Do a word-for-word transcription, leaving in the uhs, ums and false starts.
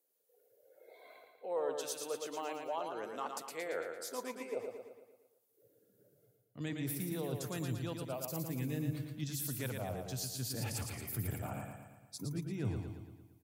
Or just to let your mind wander and not to care. It's no big deal. Or maybe you feel a twinge of guilt about something and then you just forget about it. Just, just say, it's okay, forget about it. It's no big deal.